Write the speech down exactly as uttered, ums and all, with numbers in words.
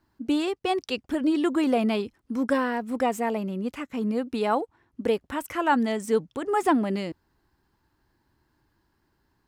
बे पेनकेकफोरनि लुगैलायनाय बुगा बुगा जालायनायनि थाखायनो बेयाव ब्रेकफास्ट खालामनो जोबोद मोजां मोनो।